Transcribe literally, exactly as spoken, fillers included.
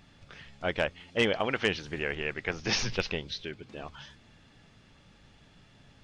Okay, anyway, I'm going to finish this video here because this is just getting stupid now.